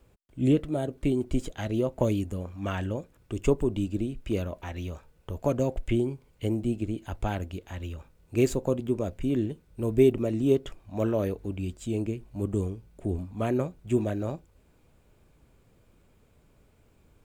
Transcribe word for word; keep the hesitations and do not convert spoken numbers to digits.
Liet mar piny tich ariyo koidho malo to chopo digri piero ariyo, to kodok piny en digri apar gi ariyo. Ngeso kod Jumapil nobed maliet moloyo odiechienge modong' kuom mano jumano.